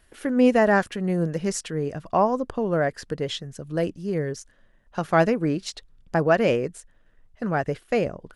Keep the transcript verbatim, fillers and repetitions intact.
For me that afternoon, the history of all the polar expeditions of late years, how far they reached, by what aids, and why they failed,